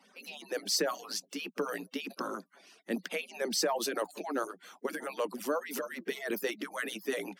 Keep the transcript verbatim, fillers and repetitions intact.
digging themselves deeper and deeper and painting themselves in a corner where they're going to look very, very bad if they do anything